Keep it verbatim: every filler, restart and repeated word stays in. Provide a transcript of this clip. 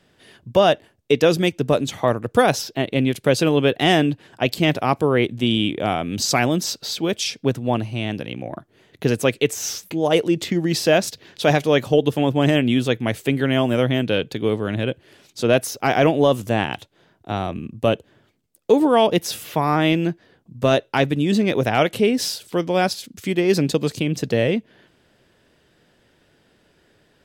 But it does make the buttons harder to press, and, and you have to press in a little bit, and I can't operate the um, silence switch with one hand anymore. Because it's like it's slightly too recessed, so I have to like hold the phone with one hand and use like my fingernail on the other hand to, to go over and hit it. So that's I, I don't love that. Um, but overall, it's fine. But I've been using it without a case for the last few days until this came today.